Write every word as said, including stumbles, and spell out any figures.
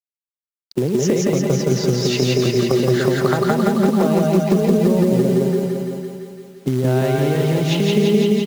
Nem sei quantas pessoas tinha, porque quando achou o cara, nunca mais do que o jogo. E aí a gente